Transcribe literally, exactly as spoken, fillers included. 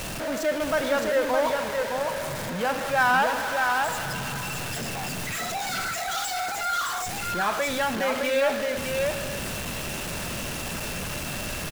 question number yes देखो, yes क्या है, यहाँ पे यस देखिए,